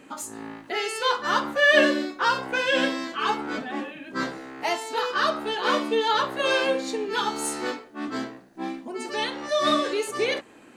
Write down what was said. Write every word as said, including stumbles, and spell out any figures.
Es war Apfel, Apfel, Apfel. Es war Apfel, Apfel, Apfel, Schnaps. Und wenn du dies gibst,